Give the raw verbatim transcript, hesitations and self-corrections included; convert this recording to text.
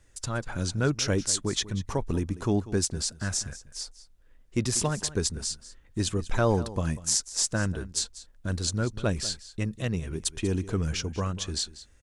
type has no traits which can properly be called business assets. He dislikes business, is repelled by its standards, and has no place in any of its purely commercial branches.